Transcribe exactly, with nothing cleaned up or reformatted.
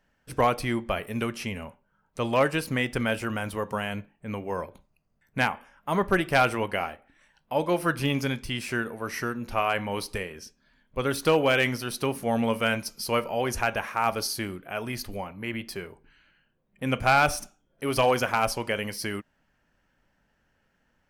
It's brought to you by Indochino, the largest made-to-measure menswear brand in the world. Now, I'm a pretty casual guy. I'll go for jeans and a t-shirt over shirt and tie most days. But there's still weddings, there's still formal events, so I've always had to have a suit, at least one, maybe two. In the past, it was always a hassle getting a suit.